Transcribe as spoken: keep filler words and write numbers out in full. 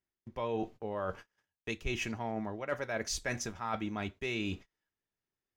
boat or vacation home or whatever that expensive hobby might be,